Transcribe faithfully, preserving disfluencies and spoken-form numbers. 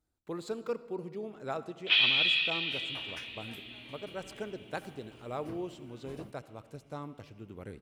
पुलसن کٔر پُرہجوٗم عدالتٕچہِ عمارژ تام گژھنٕچ وتھ بنٛد، مگر رژھ کھنٛڈ دَکہٕ دِنہٕ علاوٕ اوس مُظٲہرٕ تتھ وقتس تام تشدُد ورٲے۔